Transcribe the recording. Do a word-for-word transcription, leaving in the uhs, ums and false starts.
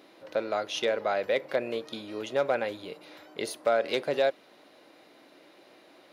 सत्तर lakh share buyback करने की योजना बनाई है। इस पर एक हज़ार